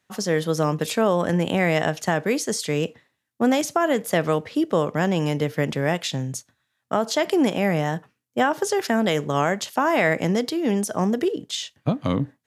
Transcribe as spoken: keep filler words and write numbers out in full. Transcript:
officers was on patrol in the area of Tabrisa Street when they spotted several people running in different directions. While checking the area, the officer found a large fire in the dunes on the beach. Uh-oh.